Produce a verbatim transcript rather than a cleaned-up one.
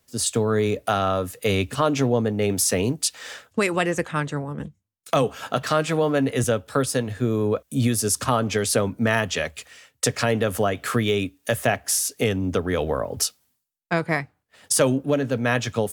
the story of a conjure woman named Saint. Wait, what is a conjure woman? Oh, a conjure woman is a person who uses conjure, so magic, to kind of like create effects in the real world. Okay. So one of the magical